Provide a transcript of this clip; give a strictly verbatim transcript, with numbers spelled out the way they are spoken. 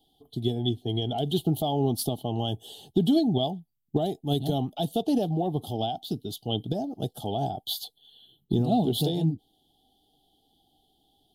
to get anything in. I've just been following stuff online. They're doing well, right? Like, yeah. um, I thought they'd have more of a collapse at this point, but they haven't like collapsed. You know, no, they're staying.